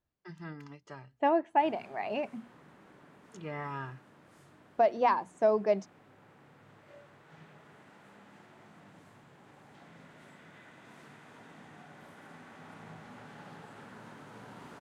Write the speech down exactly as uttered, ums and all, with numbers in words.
Mhm, it does. So exciting, right? Yeah. But yeah, so good.